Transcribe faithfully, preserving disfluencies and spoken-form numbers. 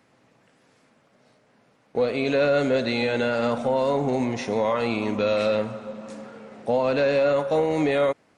وإلى مدين أخاهم شعيبا قال يا قوم